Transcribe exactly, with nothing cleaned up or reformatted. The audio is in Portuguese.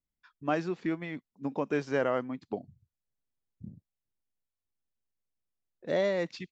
Mas o filme, no contexto geral, é muito bom. É, tipo,